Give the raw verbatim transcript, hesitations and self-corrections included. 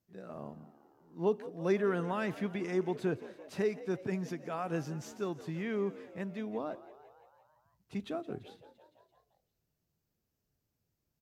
um, look later in life, you'll be able to take the things that God has instilled to you and do what? Teach others.